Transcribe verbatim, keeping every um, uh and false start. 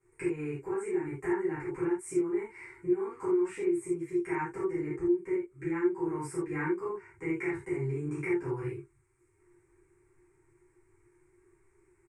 che quasi la metà della popolazione non conosce il significato delle punte bianco-rosso-bianco dei cartelli indicatori.